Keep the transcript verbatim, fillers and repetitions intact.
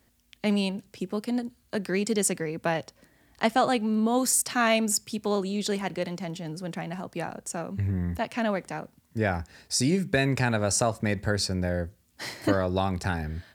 I mean, people can agree to disagree, but I felt like most times people usually had good intentions when trying to help you out. So mm-hmm. that kind of worked out. Yeah. So you've been kind of a self-made person there for a long time.